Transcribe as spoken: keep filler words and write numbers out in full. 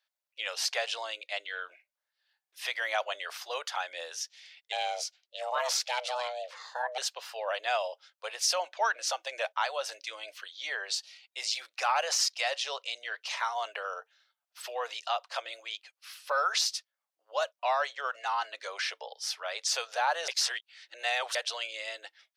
you know, scheduling and you're figuring out when your flow time is, is you want to schedule. We've heard this before, I know, but it's so important. Something that I wasn't doing for years is you've got to schedule in your calendar for the upcoming week first. What are your non-negotiables, right? So that is, and now scheduling in